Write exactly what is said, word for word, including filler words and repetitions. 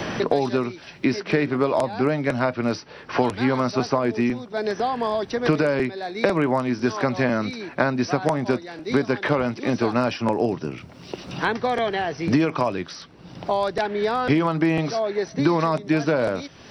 order is capable of bringing happiness for human society. Today, everyone is discontent and disappointed with the current international order. Dear colleagues, human beings do not deserve